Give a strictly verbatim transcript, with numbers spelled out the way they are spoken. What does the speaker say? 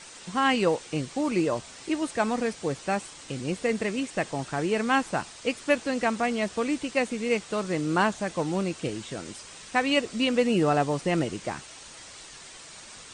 Ohio en julio y buscamos respuestas en esta entrevista con Javier Massa, experto en campañas políticas y director de Massa Communications. Javier, bienvenido a La Voz de América.